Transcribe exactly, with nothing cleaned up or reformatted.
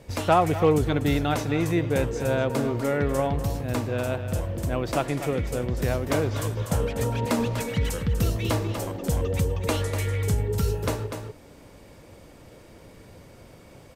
Start we thought it was going to be nice and easy, but uh, we were very wrong, and uh, now we're stuck into it, so we'll see how it goes.